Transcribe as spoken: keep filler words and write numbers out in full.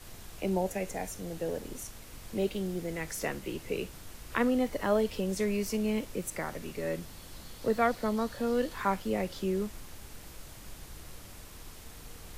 and multitasking abilities, making you the next M V P. I mean, if the L A Kings are using it, it's gotta be good. With our promo code HockeyIQ,